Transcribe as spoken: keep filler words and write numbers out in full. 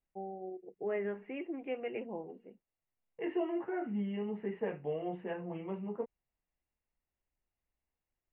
O, o Exorcismo de Emily Rose. Esse eu nunca vi, eu não sei se é bom, se é ruim, mas nunca.